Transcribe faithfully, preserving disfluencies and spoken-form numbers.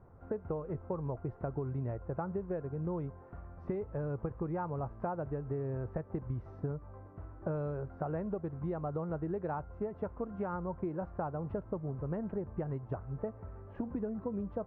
perfetto e formò questa collinetta, tanto è vero che noi se eh, percorriamo la strada del, del sette bis eh, salendo per via Madonna delle Grazie ci accorgiamo che la strada a un certo punto, mentre è pianeggiante, subito incomincia